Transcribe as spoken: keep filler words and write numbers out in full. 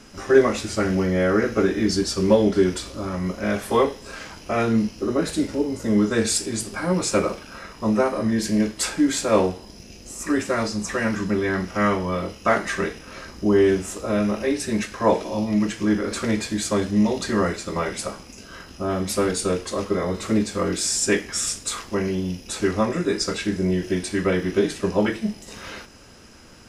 Pretty much the same wing area, but it is it's a moulded um, airfoil. Um, but the most important thing with this is the power setup. On that I'm using a two-cell three thousand three hundred milliamp hour battery with an eight inch prop on which, believe it, a twenty-two size multi-rotor motor. Um, so it's a, I've got it on a twenty-two oh six twenty-two hundred. It's actually the new V two Baby Beast from Hobbyking.